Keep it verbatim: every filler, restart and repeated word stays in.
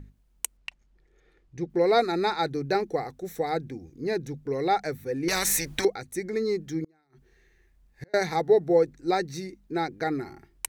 Dukplɔla Nana Addo Dankwa Akufo-Addo nye dukplɔla evelia si to atiglinyi dunya he habɔbɔ la dzi na Ghana.